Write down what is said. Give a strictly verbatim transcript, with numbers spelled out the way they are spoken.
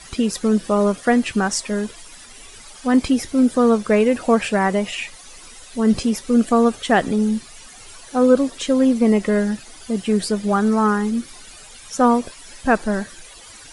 teaspoonful of French mustard, one teaspoonful of grated horseradish, one teaspoonful of chutney, a little chili vinegar, the juice of one lime, salt, pepper.